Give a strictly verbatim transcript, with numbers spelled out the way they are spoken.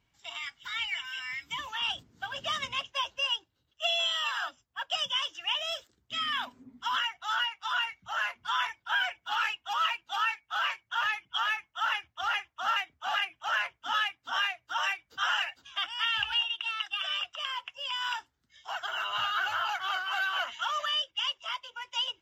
To have firearms. No way, but we found the next best thing. Deals! Okay, guys, you ready? Go! Art, art, art, art, art, art, art, art, art, art, art, art, art, art, art, art, art, art, art, art, art. Way to go, guys! Good job, Deals! Oh, wait, that's happy birthday